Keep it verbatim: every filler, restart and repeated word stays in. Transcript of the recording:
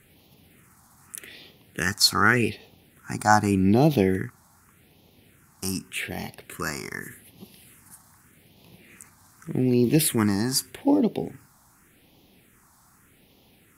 That's right. I got another eight track player. Only this one is portable.